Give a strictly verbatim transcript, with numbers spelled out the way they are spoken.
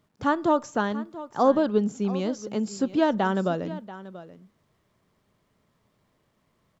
Tan Tock San, Albert Winsemius, and Suppiah Dhanabalan.